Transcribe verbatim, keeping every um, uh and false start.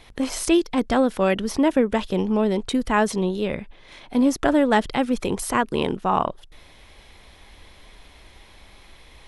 The estate at Delaford was never reckoned more than two thousand a year, and his brother left everything sadly involved.